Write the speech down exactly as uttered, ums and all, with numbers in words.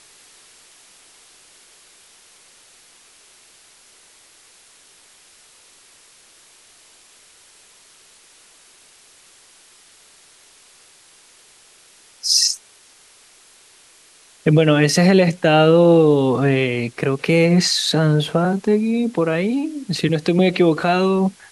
Bueno, ese es el estado, eh, creo que es Anzoátegui, por ahí, si no estoy muy equivocado.